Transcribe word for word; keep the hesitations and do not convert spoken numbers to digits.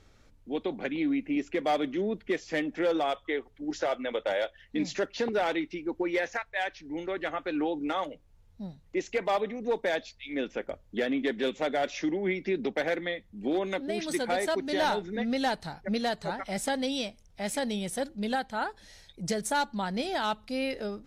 वो तो भरी हुई थी, इसके बावजूद कि सेंट्रल, आपके हुतूर साहब ने बताया, इंस्ट्रक्शंस आ रही थी कि कोई ऐसा पैच ढूंढो जहां पे लोग ना हो, इसके बावजूद वो पैच नहीं मिल सका। यानी जब जलसागार शुरू हुई थी दोपहर में, वो नकूश दिखाए कुछ चैनल्स में, मिला था मिला था ऐसा नहीं है, ऐसा नहीं है सर, मिला था। जलसा आप माने, आपके